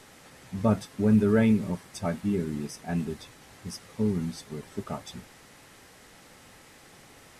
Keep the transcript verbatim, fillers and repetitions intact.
But when the reign of Tiberius ended, his poems were forgotten.